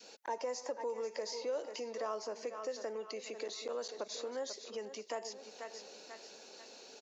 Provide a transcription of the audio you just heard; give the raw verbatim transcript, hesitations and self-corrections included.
Aquesta publicació tindrà els efectes de notificació a les persones i entitats